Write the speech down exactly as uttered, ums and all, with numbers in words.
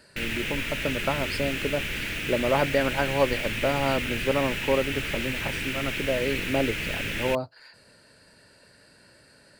بيكون حتى مرتاح نفسيا كده لما الواحد بيعمل حاجة هو بيحبها. بالنسبة لي أنا الكورة دي بتخلّيني حاسس إن أنا كده إيه، مَلِك يعني اللي هو